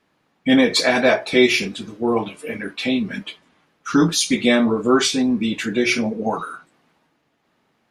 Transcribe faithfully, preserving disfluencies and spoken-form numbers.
In its adaptation to the world of entertainment, troupes began reversing the traditional order.